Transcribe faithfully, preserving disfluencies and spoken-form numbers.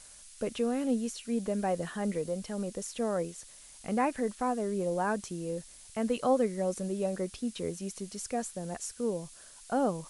But Joanna used to read them by the hundred and tell me the stories, and I've heard Father read aloud to you, and the older girls and the younger teachers used to discuss them at school. Oh,